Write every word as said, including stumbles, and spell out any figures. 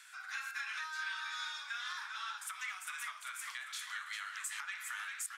Something else that has helped us get to where we are is having friends.